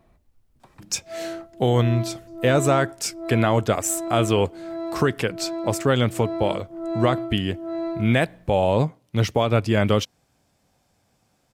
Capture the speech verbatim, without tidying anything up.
Und er sagt genau das. Also Cricket, Australian Football, Rugby, Netball, eine Sportart, die ja in Deutschland